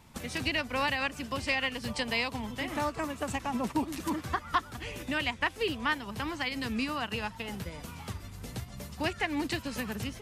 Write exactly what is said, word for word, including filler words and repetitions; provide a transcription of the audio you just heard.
Yo quiero probar a ver si puedo llegar a los ochenta y dos como usted. Esta otra me está sacando puntos. No, la está filmando, porque estamos saliendo en vivo arriba, gente. ¿Cuestan mucho estos ejercicios?